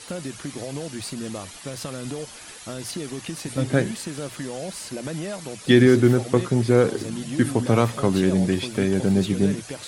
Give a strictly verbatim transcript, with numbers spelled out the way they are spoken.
Un des plus grands noms du cinéma. Vincent Lindon a ainsi évoqué ses débuts, ses influences, la manière dont geriye dönüp bakınca bir fotoğraf kalıyor elinde işte ya da ne bileyim